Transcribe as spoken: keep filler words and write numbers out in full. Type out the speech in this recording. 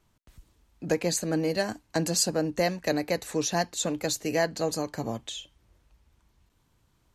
D'aquesta manera ens assabentem que en aquest fossat són castigats els alcavots.